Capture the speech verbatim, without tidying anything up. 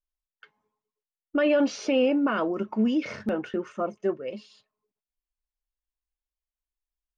Mae o'n lle mawr gwych mewn rhyw ffordd dywyll.